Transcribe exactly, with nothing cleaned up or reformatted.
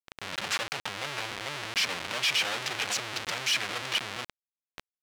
מה ששאלתי בעצם אותם שאלות משמעות